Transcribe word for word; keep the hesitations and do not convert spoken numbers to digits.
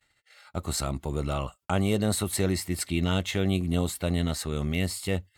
Ako sám povedal, ani jeden socialistický náčelník neostane na svojom mieste